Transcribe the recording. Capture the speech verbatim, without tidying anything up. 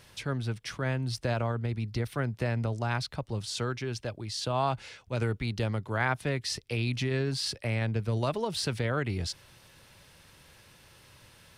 in terms of trends that are maybe different than the last couple of surges that we saw, whether it be demographics, ages, and the level of severity?